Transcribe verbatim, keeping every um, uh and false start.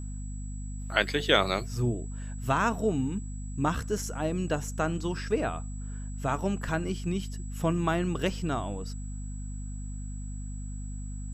Eigentlich ja, ne? So, warum macht es einem das dann so schwer? Warum kann ich nicht von meinem Rechner aus?